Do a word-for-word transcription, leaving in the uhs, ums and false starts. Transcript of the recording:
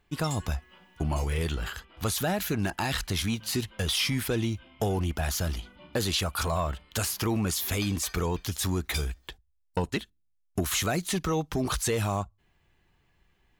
Gaben. Und mal ehrlich, was wäre für einen echten Schweizer ein Schäufeli ohne Bäseli? Es ist ja klar, dass darum ein feines Brot dazugehört. Oder? Auf schweizerbrot punkt c h